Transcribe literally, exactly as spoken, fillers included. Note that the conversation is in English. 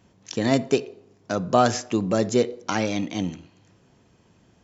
can I take a bus to Budget I N N